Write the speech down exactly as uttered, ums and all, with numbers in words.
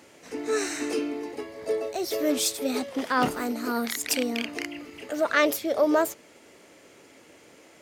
Ich wünschte, wir hätten auch ein Haustier. So eins wie Omas